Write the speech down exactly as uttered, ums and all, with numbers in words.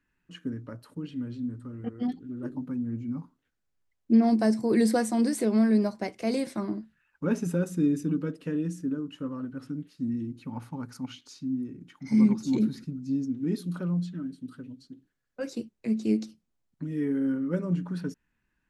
Tu connais pas trop, j'imagine, toi, le- le- la campagne du Nord. Non, pas trop. Le soixante-deux, c'est vraiment le Nord-Pas-de-Calais. Enfin, Ouais, c'est ça, c'est c'est le Pas-de-Calais, c'est là où tu vas voir les personnes qui, qui ont un fort accent ch'ti et tu comprends pas forcément tout ok. ce qu'ils te disent, mais ils sont très gentils, hein, ils sont très gentils. Ok, ok, ok. Mais euh, ouais, non, du coup, ça.